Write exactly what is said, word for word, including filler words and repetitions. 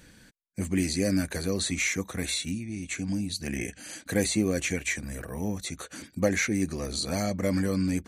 Вблизи она оказалась еще красивее, чем издали. Красиво очерченный ротик, большие глаза, обрамленные